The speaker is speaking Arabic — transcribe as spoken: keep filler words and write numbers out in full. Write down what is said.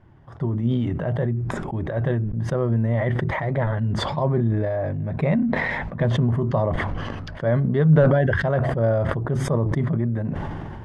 اخته دي اتقتلت، واتقتلت بسبب ان هي عرفت حاجه عن صحاب ال- المكان ما كانش المفروض تعرفها. فاهم؟ بيبدا بقى يدخلك في في قصه لطيفه جدا.